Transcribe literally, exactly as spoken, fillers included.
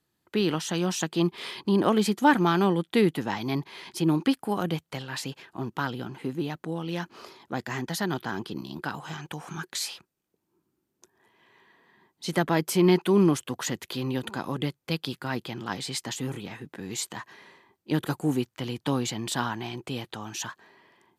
piilossa jossakin, niin olisit varmaan ollut tyytyväinen. Sinun pikkuodettellasi on paljon hyviä puolia, vaikka häntä sanotaankin niin kauhean tuhmaksi. Sitä paitsi ne tunnustuksetkin, jotka Odet teki kaikenlaisista syrjähypyistä, jotka kuvitteli toisen saaneen tietoonsa,